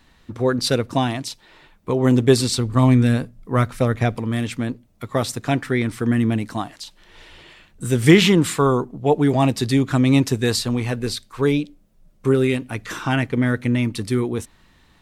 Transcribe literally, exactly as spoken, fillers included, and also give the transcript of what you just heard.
important set of clients, but we're in the business of growing the Rockefeller Capital Management across the country and for many, many clients. The vision for what we wanted to do coming into this, and we had this great, brilliant, iconic American name to do it with,